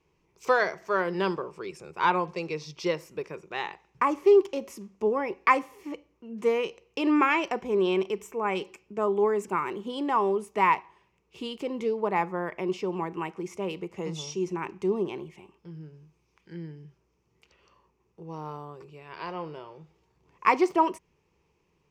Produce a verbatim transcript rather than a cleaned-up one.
For for a number of reasons. I don't think it's just because of that. I think it's boring. I th- the in my opinion, it's like the allure is gone. He knows that he can do whatever and she'll more than likely stay because mm-hmm. she's not doing anything. Mm-hmm. Mm. Well, yeah, I don't know. I just don't.